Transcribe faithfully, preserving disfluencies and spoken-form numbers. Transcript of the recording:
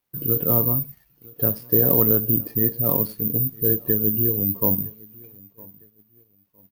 wird aber, dass der oder die Täter aus dem Umfeld der Regierung kommen.